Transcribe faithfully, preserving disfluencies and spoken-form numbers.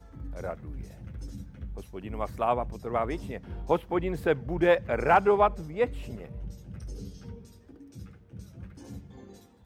raduje. Hospodinova sláva potrvá věčně. Hospodin se bude radovat věčně.